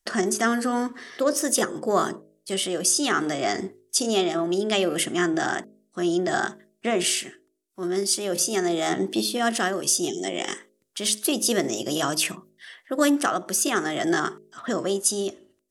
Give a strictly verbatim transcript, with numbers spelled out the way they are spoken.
团契当中多次讲过，就是有信仰的人、青年人，我们应该有什么样的婚姻的认识。我们是有信仰的人，必须要找有信仰的人，这是最基本的一个要求。如果你找了不信仰的人呢，会有危机。